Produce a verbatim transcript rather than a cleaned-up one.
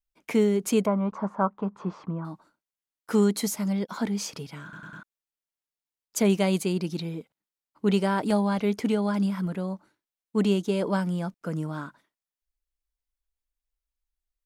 그 제단을 쳐서 깨치시며 그 주상을 헐으시리라. 저희가 이제 이르기를 우리가 여호와를 두려워하니 하므로 우리에게 왕이 없거니와